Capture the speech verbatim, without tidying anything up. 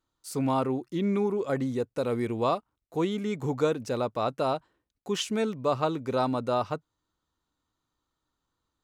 ಸುಮಾರು ಇನ್ನೂರು ಅಡಿ ಎತ್ತರವಿರುವ ಕೊಯಿಲಿಘುಗರ್ ಜಲಪಾತ ಕುಶ್ಮೆಲ್ ಬಹಲ್ ಗ್ರಾಮದ ಹತ್ತಿರ